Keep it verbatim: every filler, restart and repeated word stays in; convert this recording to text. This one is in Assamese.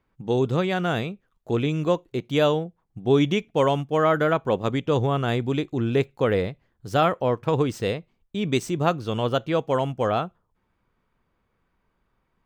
বৌধয়ানাই কলিঙ্গক এতিয়াও বৈদিক পৰম্পৰাৰ দ্বাৰা প্ৰভাৱিত হোৱা নাই বুলি উল্লেখ কৰে, যাৰ অৰ্থ হৈছে ই বেছিভাগ জনজাতীয় পৰম্পৰা